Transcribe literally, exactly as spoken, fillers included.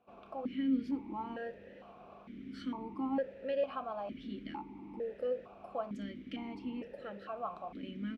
กูแค่รู้สึกว่าเขาก็ไม่ได้ทำอะไรผิดอ่ะกูก็ควรจะแก้ที่ความคาดหวังของตัวเองมาก